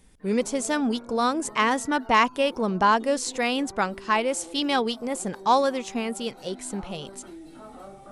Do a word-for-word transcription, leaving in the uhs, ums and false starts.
Rheumatism, weak lungs, asthma, backache, lumbago, strains, bronchitis, female weakness, and all other transient aches and pains.